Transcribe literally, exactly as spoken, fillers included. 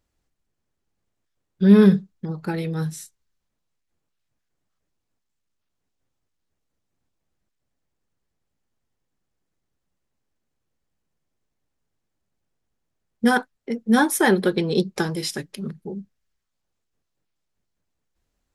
うん、わかります。な、え、何歳の時に行ったんでしたっけ、向こう。